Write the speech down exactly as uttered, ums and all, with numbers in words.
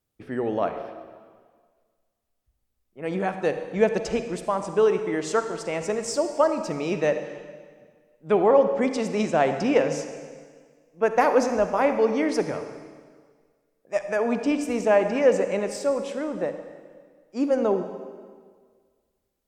for your life. You know, you have to you have to take responsibility for your circumstance, and it's so funny to me that the world preaches these ideas, but that was in the Bible years ago. That, that we teach these ideas, and it's so true that even the